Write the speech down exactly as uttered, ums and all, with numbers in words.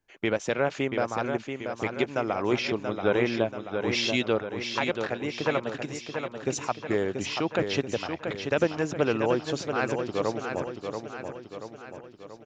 بيبقى سرها فين بقى يا معلم؟ في الجبنه اللي على الوش والموتزاريلا والشيدر، حاجه بتخليك كده لما تيجي تسحب بالشوكه تشد معاك. ده بالنسبه للوايت صوص، انا عايزك تجربه في مره.